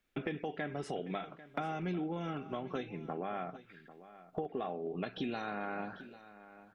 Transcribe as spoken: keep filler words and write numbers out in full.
มันเป็นโปรแกรมผสมอ่ะอ่าไม่รู้ว่าน้องเคยเห็นแต่ว่าพวกเรานักกีฬา